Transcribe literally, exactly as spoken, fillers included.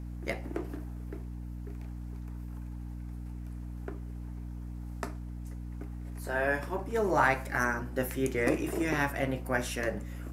Yeah. So hope you like um, the video. If you have any question